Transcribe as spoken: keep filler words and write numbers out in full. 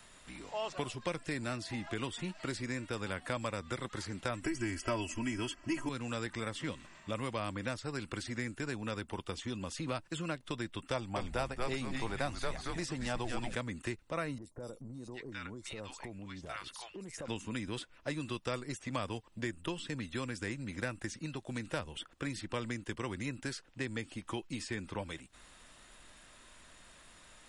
Por su parte, Nancy Pelosi, presidenta de la Cámara de Representantes de Estados Unidos, dijo en una declaración: la nueva amenaza del presidente de una deportación masiva es un acto de total maldad e intolerancia, diseñado únicamente para inyectar miedo en nuestras comunidades. En Estados Unidos hay un total estimado de doce millones de inmigrantes indocumentados, principalmente provenientes de México y Centroamérica.